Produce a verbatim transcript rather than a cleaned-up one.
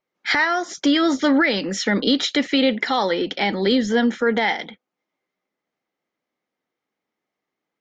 Hal steals the rings from each defeated colleague and leaves them for dead.